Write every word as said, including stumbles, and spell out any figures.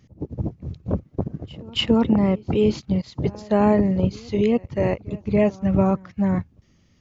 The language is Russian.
черная песня специальный света и грязного окна